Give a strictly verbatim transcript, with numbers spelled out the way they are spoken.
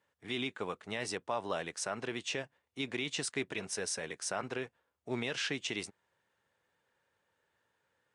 великого князя Павла Александровича и греческой принцессы Александры, умершей через